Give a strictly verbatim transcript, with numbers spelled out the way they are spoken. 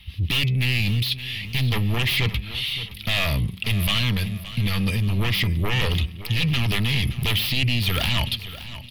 big names in the worship um, environment, you know, in the, in the worship world, you'd know their name. Their C Ds are out.